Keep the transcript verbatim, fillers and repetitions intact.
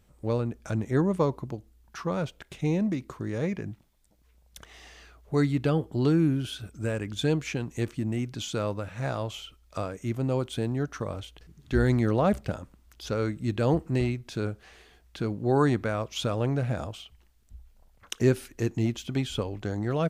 Well, an, an irrevocable trust can be created where you don't lose that exemption if you need to sell the house, uh, even though it's in your trust, during your lifetime. So you don't need to to worry about selling the house if it needs to be sold during your lifetime.